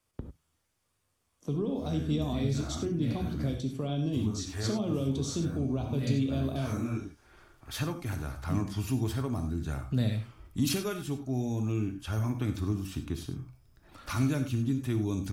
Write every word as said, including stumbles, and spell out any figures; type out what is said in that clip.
The raw A P I is extremely complicated for our needs, so I wrote a simple wrapper D L L. 새롭게 하자. 당을 부수고 새로 만들자. 네. 이 세 가지 조건을 자유한국당이 들어줄 수 있겠어요? 당장 김진태 의원